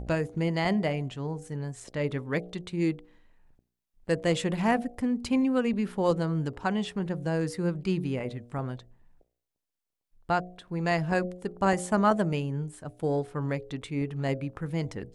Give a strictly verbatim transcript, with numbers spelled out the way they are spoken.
both men and angels, in a state of rectitude, that they should have continually before them the punishment of those who have deviated from it. But we may hope that by some other means a fall from rectitude may be prevented.